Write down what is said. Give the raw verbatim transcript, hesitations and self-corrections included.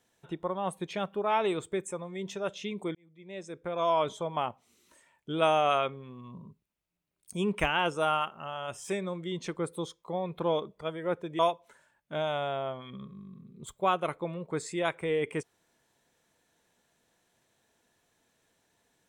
I pronostici naturali, lo Spezia non vince da cinque, l'Udinese però insomma la, in casa uh, se non vince questo scontro tra virgolette di uh, squadra comunque sia che, che